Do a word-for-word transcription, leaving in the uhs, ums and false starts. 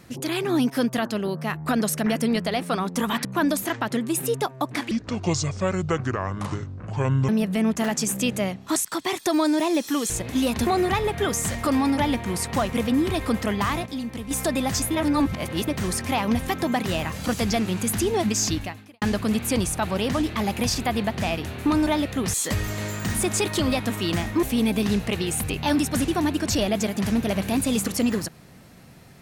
Il treno ho incontrato Luca. Quando ho scambiato il mio telefono ho trovato... Quando ho strappato il vestito ho capito cosa fare da grande. Quando mi è venuta la cistite ho scoperto Monurelle Plus. Lieto Monurelle Plus. Con Monurelle Plus puoi prevenire e controllare l'imprevisto della cistite. Monurelle Plus crea un effetto barriera, proteggendo intestino e vescica, creando condizioni sfavorevoli alla crescita dei batteri. Monurelle Plus. Se cerchi un lieto fine, fine degli imprevisti. È un dispositivo medico C E. Leggere attentamente le avvertenze e le istruzioni d'uso.